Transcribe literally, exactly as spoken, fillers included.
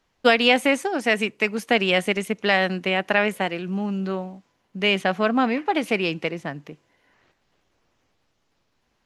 ¿Tú harías eso? O sea, si te gustaría hacer ese plan de atravesar el mundo de esa forma, a mí me parecería interesante.